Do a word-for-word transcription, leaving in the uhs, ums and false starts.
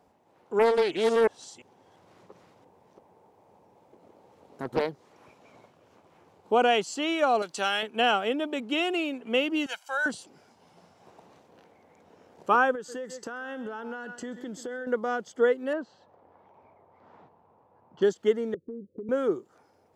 really either. Okay. What I see all the time, now in the beginning, maybe the first five or six times, I'm not too concerned about straightness. Just getting the feet to move.